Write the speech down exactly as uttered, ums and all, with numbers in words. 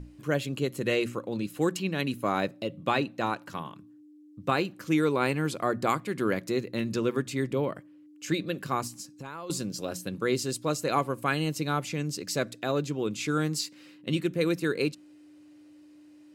Impression kit today for only fourteen ninety-five at Byte dot com. Byte clear aligners are doctor-directed and delivered to your door. Treatment costs thousands less than braces, plus they offer financing options, accept eligible insurance, and you could pay with your H...